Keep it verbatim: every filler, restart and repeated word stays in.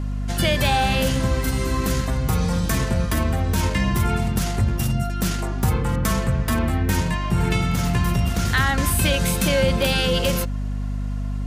today. I'm six today. It's